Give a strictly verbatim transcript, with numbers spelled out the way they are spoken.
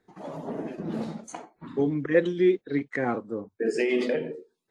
Bombelli Riccardo. Presente.